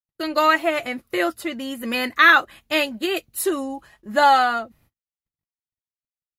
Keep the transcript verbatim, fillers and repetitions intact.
You can go ahead and filter these men out and get to the